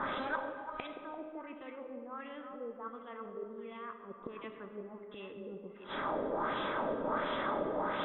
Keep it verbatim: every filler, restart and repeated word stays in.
Bueno, esto es Territorios Menores. Les damos la bienvenida a aquellas personas que nos escuchan.